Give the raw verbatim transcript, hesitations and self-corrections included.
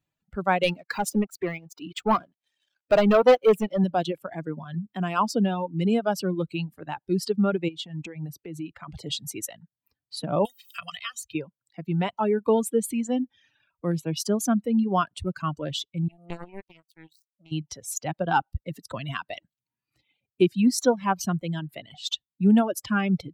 providing a custom experience to each one. But I know that isn't in the budget for everyone, and I also know many of us are looking for that boost of motivation during this busy competition season. So I want to ask you, have you met all your goals this season? Or is there still something you want to accomplish and you know your dancers need to step it up if it's going to happen? If you still have something unfinished, you know it's time to